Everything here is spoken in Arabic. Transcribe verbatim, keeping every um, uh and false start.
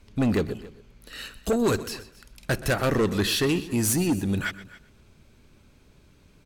من قبل. قوة التعرض للشيء يزيد من